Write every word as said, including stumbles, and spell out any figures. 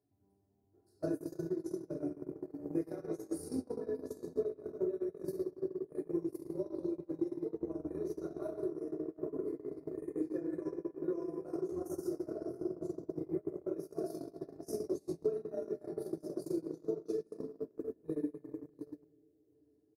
Parece ser que dejamos cinco metros cincuenta, obviamente eso modificó todo el proyecto, o al menos una parte de él, porque el terreno lo aumentamos más hacia atrás, y creo que para espacio cinco cincuenta, dejamos el espacio de los coches.